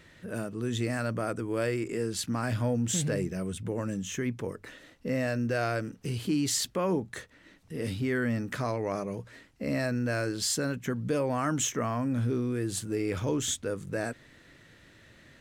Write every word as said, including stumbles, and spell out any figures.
Uh, Louisiana, by the way, is my home state. Mm-hmm. I was born in Shreveport. And um, he spoke here in Colorado. And uh, Senator Bill Armstrong, who is the host of that